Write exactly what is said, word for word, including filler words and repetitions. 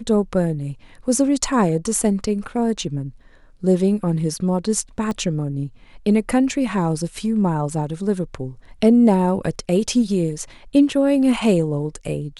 O'Burney was a retired dissenting clergyman, living on his modest patrimony in a country house a few miles out of Liverpool, and now, at eighty years, enjoying a hale old age.